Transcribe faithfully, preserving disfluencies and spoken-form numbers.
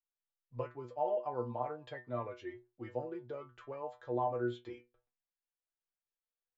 But with all our modern technology, we've only dug twelve kilometers deep.